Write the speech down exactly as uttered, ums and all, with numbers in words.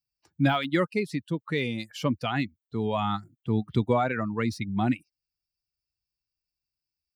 Now, in your case, it took uh, some time to uh, to to go at it on raising money.